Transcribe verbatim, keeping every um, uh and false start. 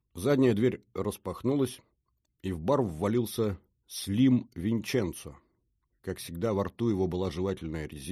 Задняя дверь распахнулась, и в бар ввалился Слим Винченцо. Как всегда, во рту его была жевательная резинка,